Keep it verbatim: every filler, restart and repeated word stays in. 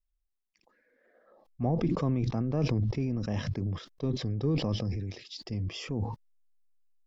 Мобикомыг дандаа л үнэтэйг нь гайхдаг мөртөө зөндөө л олон хэрэглэгчтэй юм биш үү?